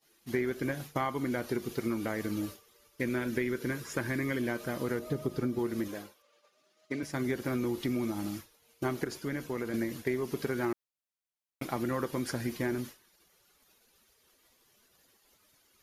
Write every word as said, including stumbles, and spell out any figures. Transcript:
ദൈവത്തിന് പാപമില്ലാത്തൊരു പുത്രനുണ്ടായിരുന്നു. എന്നാൽ ദൈവത്തിന് സഹനങ്ങളില്ലാത്ത ഒരൊറ്റ പുത്രൻ പോലുമില്ല. ഇന്ന് സങ്കീർത്തനം നൂറ്റിമൂന്നാണ്. നാം ക്രിസ്തുവിനെ പോലെ തന്നെ ദൈവപുത്രരാണ്. അവനോടൊപ്പം സഹിക്കാനും